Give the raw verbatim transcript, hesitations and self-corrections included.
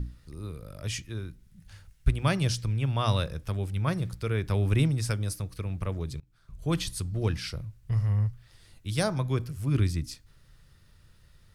понимание, что мне мало того внимания, которое, того времени совместного, которое мы проводим. Хочется больше. Uh-huh. И я могу это выразить